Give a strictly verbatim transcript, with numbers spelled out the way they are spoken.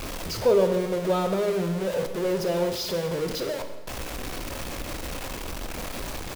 kikola omulimu gw'amaanyi nnyo okubeezaawo ekitongole kino.